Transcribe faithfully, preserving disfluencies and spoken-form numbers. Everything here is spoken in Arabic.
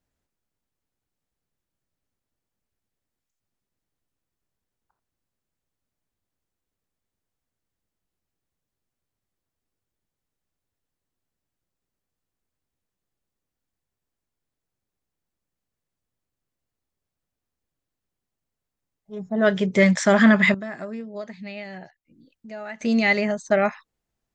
هي حلوة جدا، صراحة أنا بحبها قوي، وواضح إن هي جوعتيني عليها الصراحة.